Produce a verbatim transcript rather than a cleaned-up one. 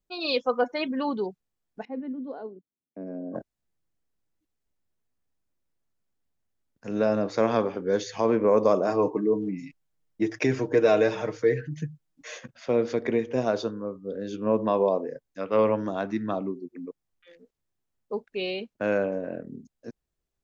إيه، فكرتني بلودو. بحب لودو قوي. آه، لا انا بصراحه ما بحبهاش. صحابي بيقعدوا على القهوه كلهم ي- يتكيفوا كده عليها حرفيا. ف- فكرهتها عشان ما ب- مش بنقعد مع بعض يعني، يعتبر هم قاعدين مع لودو كلهم. اوكي. آه،